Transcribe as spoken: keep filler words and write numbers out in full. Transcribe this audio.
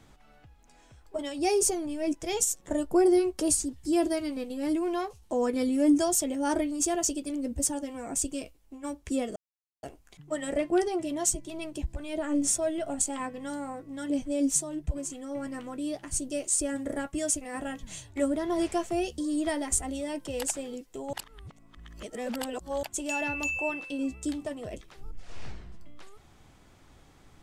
Bueno, ya hice el nivel tres. Recuerden que si pierden en el nivel uno o en el nivel dos se les va a reiniciar, así que tienen que empezar de nuevo, así que no pierdan. Bueno, recuerden que no se tienen que exponer al sol, o sea, que no, no les dé el sol porque si no van a morir, así que sean rápidos en agarrar los granos de café y ir a la salida, que es el tubo que trae el juego. Así que ahora vamos con el quinto nivel.